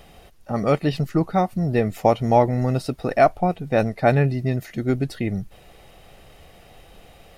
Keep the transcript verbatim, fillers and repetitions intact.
Am örtlichen Flughafen, dem Fort Morgan Municipal Airport, werden keine Linienflüge betrieben.